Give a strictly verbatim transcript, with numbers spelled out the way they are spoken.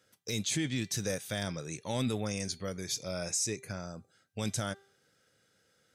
in tribute to that family on the Wayans Brothers uh, sitcom one time.